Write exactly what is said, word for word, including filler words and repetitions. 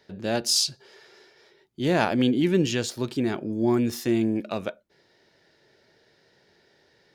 That's yeah, I mean, even just looking at one thing of